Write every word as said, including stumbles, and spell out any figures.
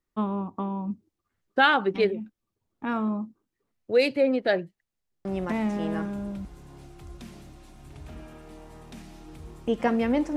اه اه صعب كده. ايوه اه وايه تاني طيب؟ ogni mattina. آه، Il cambiamento